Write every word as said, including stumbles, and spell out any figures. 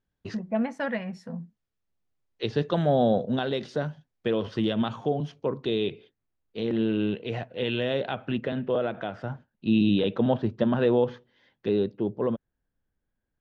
Explícame sobre eso. Eso es como un Alexa, pero se llama Homes porque él, es- él eh, aplica en toda la casa y hay como sistemas de voz que tú por lo